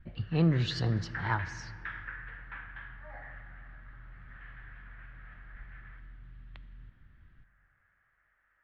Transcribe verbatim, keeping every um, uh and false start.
Henderson's house.